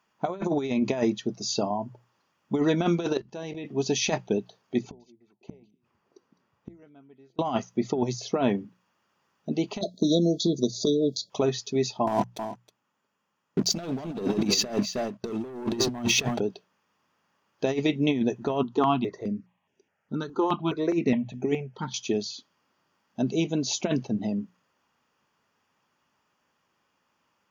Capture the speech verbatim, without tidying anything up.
However we engage with the psalm, we remember that David was a shepherd before he was a king. He remembered his life before his throne, and he kept the image of the fields close to his heart. It's no wonder that he said, said, "The Lord is my shepherd." David knew that God guided him, and that God would lead him to green pastures, and even strengthen him.